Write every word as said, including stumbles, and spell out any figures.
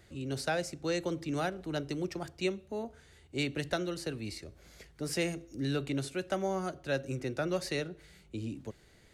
y no sabe si puede continuar durante mucho más tiempo eh, prestando el servicio. Entonces, lo que nosotros estamos tra- intentando hacer y